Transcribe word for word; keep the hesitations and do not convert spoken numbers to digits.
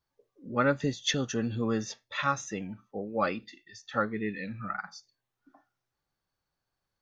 One of his children, who is "passing" for white, is targeted and harassed.